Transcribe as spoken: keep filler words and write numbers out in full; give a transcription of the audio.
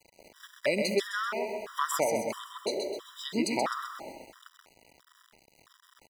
Entweder verunglückt sind